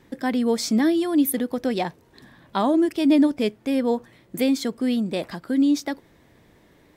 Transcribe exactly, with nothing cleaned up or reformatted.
借りをしないようにすることや、仰向け寝の徹底を全職員で確認した